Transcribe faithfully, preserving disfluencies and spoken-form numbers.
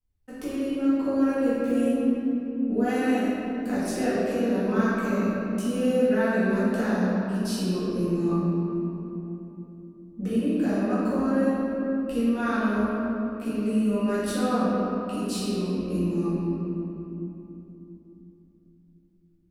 Matidi ma kure nipiny wene kacel ki lamake tye rangi matar kicibo i ngom. Birika ma kore ki malo kiliyo macol kicibo i ngom.